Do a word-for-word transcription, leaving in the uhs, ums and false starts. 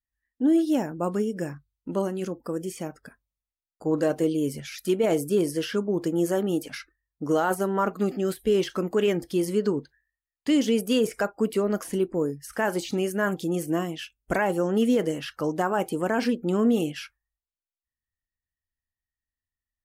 Ну и я, Баба-Яга, была не робкого десятка. «Куда ты лезешь? Тебя здесь зашибут и не заметишь. Глазом моргнуть не успеешь, конкурентки изведут. Ты же здесь, как кутенок слепой, сказочной изнанки не знаешь, правил не ведаешь, колдовать и ворожить не умеешь».